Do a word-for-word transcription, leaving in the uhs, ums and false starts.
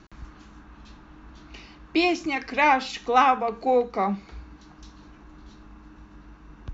песня crash клава кока